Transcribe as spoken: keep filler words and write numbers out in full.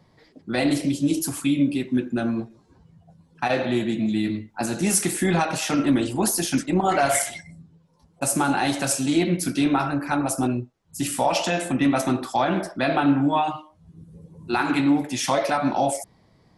wenn ich mich nicht zufrieden gebe mit einem halblebigen Leben. Also dieses Gefühl hatte ich schon immer. Ich wusste schon immer, dass, dass man eigentlich das Leben zu dem machen kann, was man sich vorstellt, von dem, was man träumt, wenn man nur lang genug die Scheuklappen auf